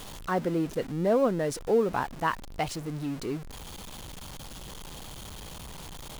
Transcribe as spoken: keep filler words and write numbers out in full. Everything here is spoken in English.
I believe that no one knows all about that better than you do.